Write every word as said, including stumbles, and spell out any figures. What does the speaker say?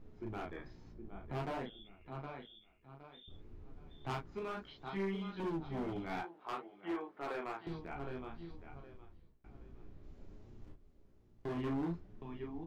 妻です。ただいま、ただいま、ただいま、竜巻注意情報が発表されました。という、という、